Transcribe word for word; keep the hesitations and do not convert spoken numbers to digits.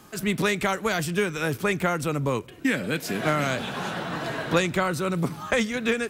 That's me playing cards. Wait, I should do it. Playing cards on a boat. Yeah, that's it. All right. Playing cards on a boat. Hey, you're doing it.